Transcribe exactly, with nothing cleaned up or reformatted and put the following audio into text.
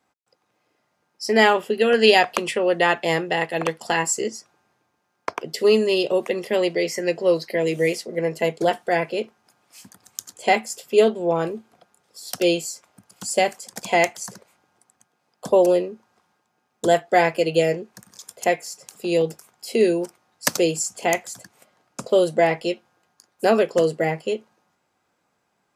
So now if we go to the app controller.m back under classes, between the open curly brace and the closed curly brace, we're going to type left bracket, text field one, space, set text, colon, left bracket again, text field two, space text, close bracket, another close bracket,